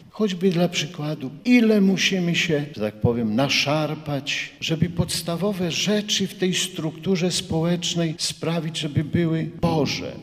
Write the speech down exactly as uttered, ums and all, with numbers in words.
Choćby dla przykładu, ile musimy się, że tak powiem, naszarpać, żeby podstawowe rzeczy w tej strukturze społecznej sprawić, żeby były Boże.